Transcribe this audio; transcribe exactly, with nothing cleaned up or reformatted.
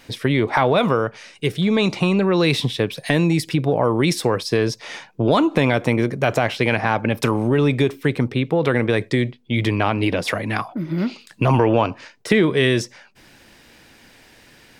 is for you. However, if you maintain the relationships and these people are resources, one thing I think that's actually going to happen, if they're really good freaking people, they're going to be like, dude, you do not need us right now. Mm-hmm. Number one. Two is